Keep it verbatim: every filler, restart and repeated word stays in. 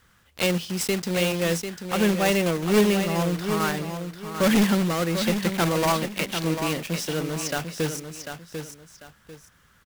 And he said to me, he goes, I've been waiting a really long time for a young Māori chef to come along and actually be interested in this stuff, because